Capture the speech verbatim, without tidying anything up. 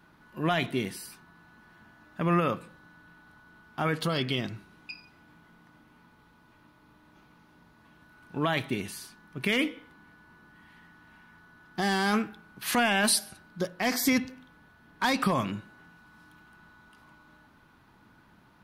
like this. Have a look. I will try again. Like this. Okay? And press the exit icon.